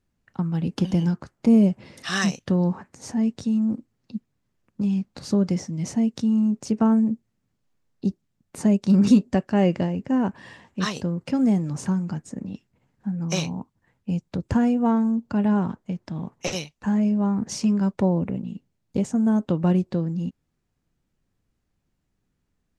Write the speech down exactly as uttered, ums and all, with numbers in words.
あんまり行けてなうん。くて、はい。えっと、最近、いえっと、そうですね、最近一番い最近に行った海外が、えっはい。と、去年のさんがつに、あええ、の、えっと、台湾から、えっと、ええ。台湾、シンガポールに、で、その後バリ島に